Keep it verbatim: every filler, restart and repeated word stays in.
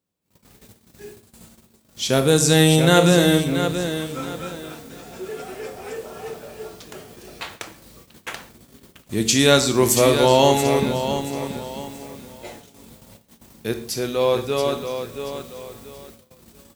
شب زینب یکی از رفقامون اطلاع داد